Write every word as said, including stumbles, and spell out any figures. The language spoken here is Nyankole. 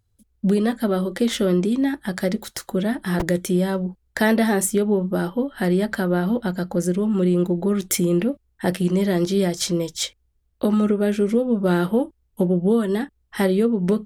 bwine akabaho k'eshonda ina akarikutukura ahagati yaabwo kandi ahansi y'obwo bubaho hariyo akabaho akakozirwe omu muringo gw'orutindo akaine erangi ya kinekye. Omu rubaju rw'obubaho obu bwona hariyo obubo